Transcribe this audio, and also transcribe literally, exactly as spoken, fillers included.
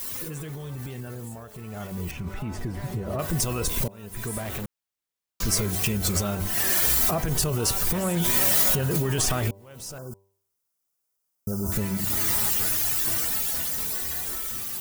is there going to be another marketing automation piece? Because you know, up until this point, if you go back and so James was on, up until this point, you know, we're just talking websites, everything.